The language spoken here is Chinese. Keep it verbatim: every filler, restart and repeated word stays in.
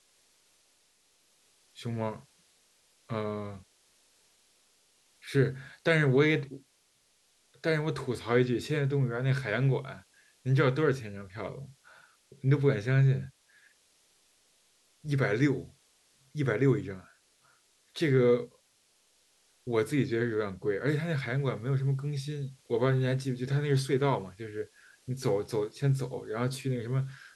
熊猫，呃，是，但是我也，但是我吐槽一句，现在动物园那海洋馆，您知道多少钱一张票吗？你都不敢相信，一百六，一百六一张，这个我自己觉得是有点贵，而且它那海洋馆没有什么更新，我不知道你还记不记得，它那个隧道嘛，就是你走走先走，然后去那个什么